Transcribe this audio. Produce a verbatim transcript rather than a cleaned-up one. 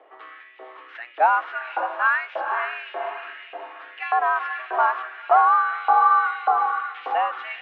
Thank God for the nice day. Can't ask for much more. Searching